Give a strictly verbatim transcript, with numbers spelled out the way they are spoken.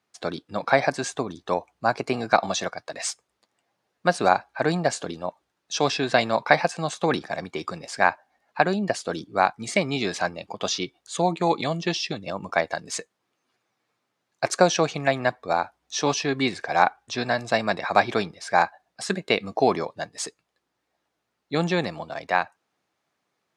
トリーの開発ストーリーとマーケティングが面白かったです。まずはハルインダストリーの消臭剤の開発のストーリーから見ていくんですが、ハルインダストリーはにせんにじゅうさんねん今年創業よんじゅっしゅうねんを迎えたんです。扱う商品ラインナップは消臭ビーズから柔軟剤まで幅広いんですが、すべて無香料なんです。よんじゅうねんもの間、